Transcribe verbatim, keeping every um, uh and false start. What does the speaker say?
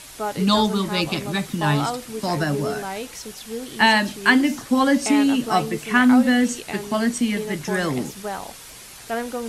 but it nor will they get recognised for their really work. Like, so it's really easy um, to use. And the quality and of the canvas, the quality of the drills. As well. Then I'm going